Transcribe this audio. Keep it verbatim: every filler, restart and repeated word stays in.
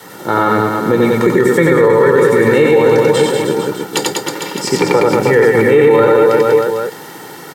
Um, when you put your finger over it, if you enable it, you see the button here, if you enable it,